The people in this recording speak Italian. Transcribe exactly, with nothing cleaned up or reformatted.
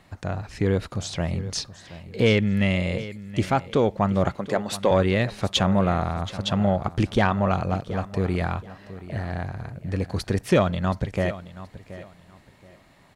Theory of Constraints, e, e di fatto quando raccontiamo storie facciamo la, facciamo, applichiamo la, la, la teoria eh, delle costrizioni, no? Perché